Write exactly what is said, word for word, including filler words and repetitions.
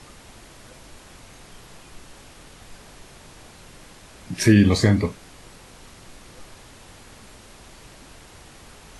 Sí, lo siento.